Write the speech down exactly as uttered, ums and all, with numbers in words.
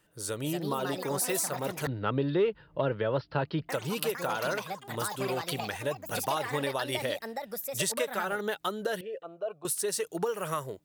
जमीन मालिकों से समर्थन न मिलने और व्यवस्था की कमी के कारण मजदूरों की मेहनत बर्बाद होने वाली है, जिसके कारण मैं अंदर ही अंदर गुस्से से उबल रहा हूँ।